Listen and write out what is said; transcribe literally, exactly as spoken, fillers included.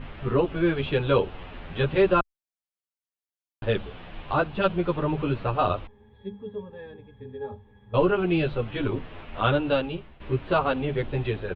Ropeway విషయంలో జథేదార్ సాహెబ్ ఆధ్యాత్మిక ప్రముఖులు సహా సిక్కు సముదాయానికి చెందిన గౌరవనీయ సభ్యులు ఆనందాన్ని ఉత్సాహాన్ని వ్యక్తం చేశారు.